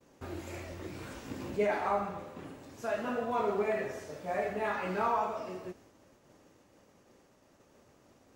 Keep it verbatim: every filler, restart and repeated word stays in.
Yeah, um, so number one, awareness, okay? Now, I know I've got...